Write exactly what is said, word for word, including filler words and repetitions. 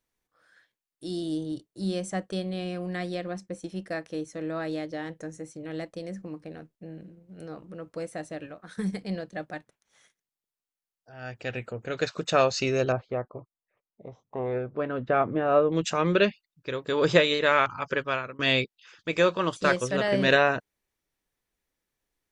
y, y esa tiene una hierba específica que solo hay allá, entonces si no la tienes como que no, mm, no, no puedes hacerlo en otra parte. Ah, qué rico. Creo que he escuchado, sí, del ajiaco. Este, bueno, ya me ha dado mucha hambre. Creo que voy a ir a, a prepararme. Me quedo con los Sí, es tacos. La hora de, primera,